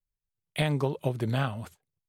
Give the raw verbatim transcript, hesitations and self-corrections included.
angle of the mouth